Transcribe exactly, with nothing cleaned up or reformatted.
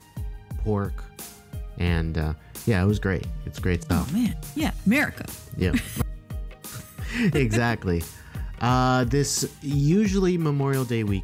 pork, and uh, yeah, it was great. It's great stuff. Oh man, yeah, America. Yeah, exactly. Uh, this usually Memorial Day week